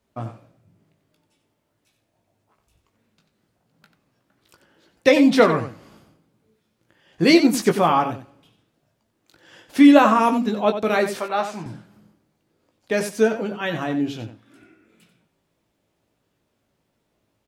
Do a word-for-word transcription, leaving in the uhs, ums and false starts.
Danger. Lebensgefahr. Viele haben den Ort bereits verlassen. Gäste und Einheimische.